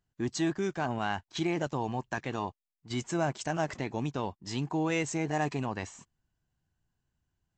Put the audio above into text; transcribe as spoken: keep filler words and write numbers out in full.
宇宙空間は綺麗だと思ったけど、実は汚くてゴミと人工衛星だらけのです。